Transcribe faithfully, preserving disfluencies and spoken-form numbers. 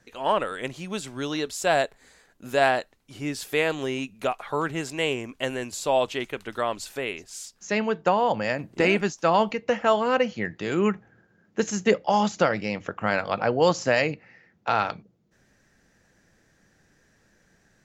honor, and he was really upset that his family got heard his name and then saw Jacob deGrom's face. Same with Dahl, man. Yeah. Davis Dahl, get the hell out of here, dude. This is the All-Star game, for crying out loud. I will say, um,